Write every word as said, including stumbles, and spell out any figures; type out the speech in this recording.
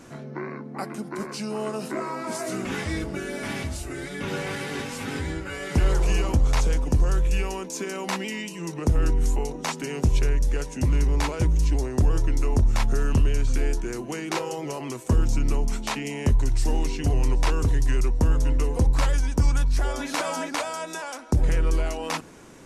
I can put you on a it's the remix, remix, remix. Jerkio, take a Perkio and tell me you been hurt before. Stem check, got you living life, but you ain't working though. Hermes said that way long, I'm the first to know. She in control, she want a Birkin, get a Birkin though. Go crazy, do the challenge, show me love now. Can't allow her.